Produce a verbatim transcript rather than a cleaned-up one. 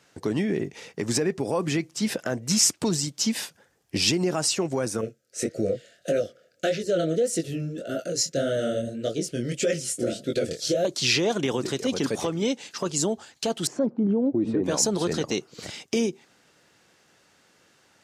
connu, et, et vous avez pour objectif un dispositif génération voisin. C'est quoi? Alors, A G T Alternative Mondiale, c'est, une, un, c'est un organisme mutualiste, oui, tout à fait. Qui, a, qui gère les retraités, les retraités, qui est le premier. Je crois qu'ils ont quatre ou cinq millions oui, de énorme, personnes retraitées. Et